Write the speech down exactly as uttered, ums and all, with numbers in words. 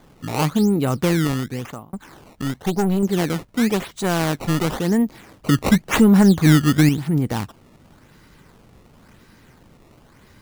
사십팔 명이 돼서 고공행진하던 승객자 공격대는 좀 주춤한 분위기긴 합니다.